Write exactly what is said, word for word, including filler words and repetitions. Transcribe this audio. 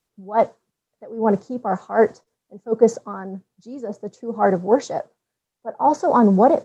what, that we want to keep our heart and focus on Jesus, the true heart of worship, but also on what it